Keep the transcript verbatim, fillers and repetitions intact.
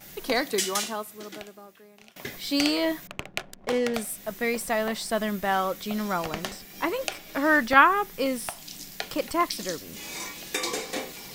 The character, do you want to tell us a little bit about Granny? She is a very stylish Southern belle, Gina Rowland. I think her job is kit taxidermy.